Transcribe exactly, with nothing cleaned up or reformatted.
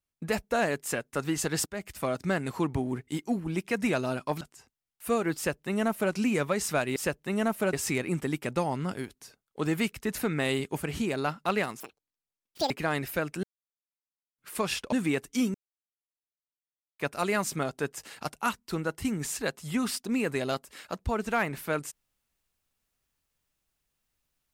Detta är ett sätt att visa respekt för att människor bor i olika delar av landet. Förutsättningarna för att leva i Sverige, sättningarna för att det ser inte likadana ut. Och det är viktigt för mig och för hela alliansen. Fredrik Reinfeldt först, nu vet ingen att alliansmötet att Attunda tingsrätt just meddelat att paret Reinfeldt